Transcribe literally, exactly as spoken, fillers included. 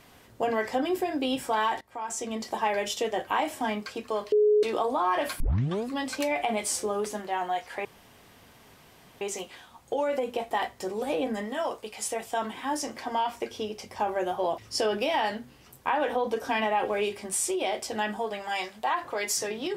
When we're coming from B flat, crossing into the high register, that I find people do a lot of movement here and it slows them down like crazy. Or they get that delay in the note because their thumb hasn't come off the key to cover the hole. So again, I would hold the clarinet out where you can see it, and I'm holding mine backwards so you